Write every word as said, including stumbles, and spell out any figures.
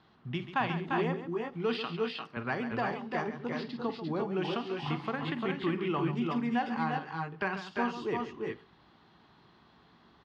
Define wave, wave lotion. lotion. Write the characteristic of wave lotion. Differentiate between longitudinal and, and transverse wave. wave.